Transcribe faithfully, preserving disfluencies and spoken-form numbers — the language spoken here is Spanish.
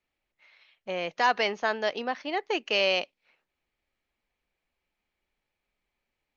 Eh, estaba pensando, imagínate que